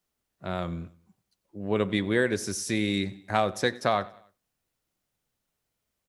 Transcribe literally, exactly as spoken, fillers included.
Um, what'll be weird is to see how TikTok